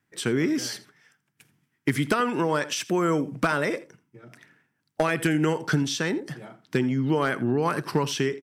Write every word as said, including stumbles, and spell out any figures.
to is, if you don't write spoil ballot, yeah. I do not consent, yeah. then you write right across it,